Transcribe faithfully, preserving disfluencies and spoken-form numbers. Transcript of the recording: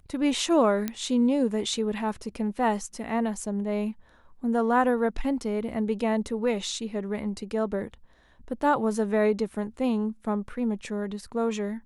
To be sure, she knew that she would have to confess to Anna some day, when the latter repented and began to wish she had written to Gilbert, but that was a very different thing from premature disclosure.